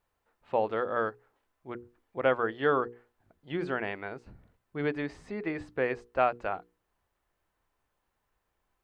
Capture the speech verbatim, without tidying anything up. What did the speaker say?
folder, or would whatever your username is, we would do cd space dot dot.